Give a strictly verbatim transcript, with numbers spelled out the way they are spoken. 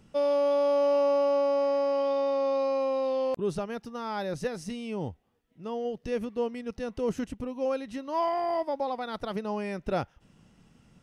Cruzamento na área, Zezinho. Não teve o domínio, tentou o chute pro gol, ele de novo. A bola vai na trave e não entra.